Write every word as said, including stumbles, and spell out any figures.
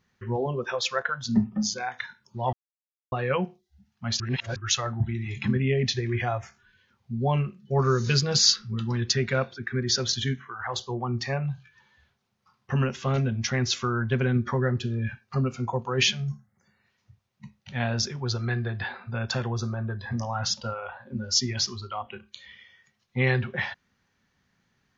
rolling with House Records and Zach Law I O. Myself, Broussard, will be the committee aide. Today we have one order of business. We're going to take up the committee substitute for House Bill one ten, Permanent Fund and Transfer Dividend Program to the Permanent Fund Corporation, as it was amended. The title was amended in the last uh, in the C S that was adopted. And